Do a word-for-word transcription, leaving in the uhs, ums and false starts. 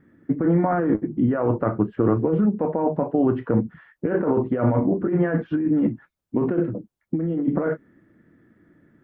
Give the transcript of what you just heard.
Не понимаю, я вот так вот все разложил, попал по полочкам. Это вот я могу принять в жизни, вот это мне не проходит.